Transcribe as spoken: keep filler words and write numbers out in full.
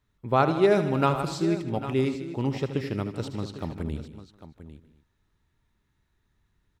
واریاہ منافعہٕ سۭتۍ مۄکلییہِ کُنوُہ شیٚتھ تہٕ شُنمتھس منٛز کمپنی۔